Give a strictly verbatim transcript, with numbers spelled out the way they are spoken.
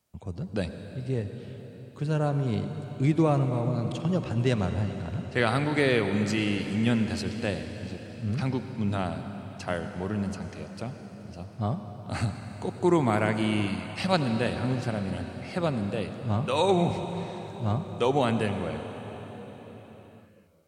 거든. 네. 이게 그 사람이 의도하는 거하고는 전혀 반대의 말을 하니까. 제가 한국에 온 지 이 년 됐을 때 이제 음? 한국 문화 잘 모르는 상태였죠. 그래서 어? 거꾸로 말하기 해봤는데 한국 사람이랑 해봤는데 어? 너무 어? 너무 안 되는 거예요.